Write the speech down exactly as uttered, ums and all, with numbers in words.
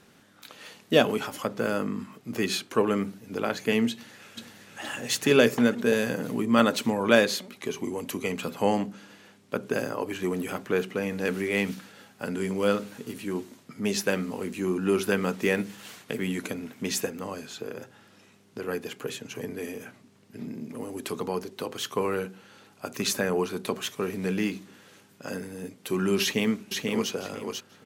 Yeah, we have had um, this problem in the last games. Still, I think that uh, we manage more or less because we won two games at home. But uh, obviously, when you have players playing every game and doing well, if you miss them or if you lose them at the end, maybe you can miss them. No, is uh, the right expression. So in the in, when we talk about the top scorer, at this time I was the top scorer in the league, and to lose him, him was, uh, was